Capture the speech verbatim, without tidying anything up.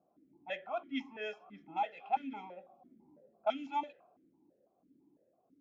My good business is like a candle. Consume